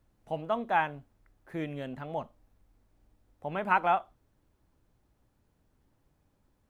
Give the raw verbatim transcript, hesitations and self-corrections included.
ผมต้องการคืนเงินทั้งหมดผมไม่พักแล้ว